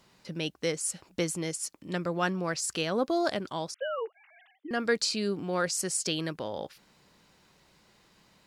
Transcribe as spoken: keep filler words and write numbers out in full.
to make this business, number one, more scalable, and also, number two, more sustainable.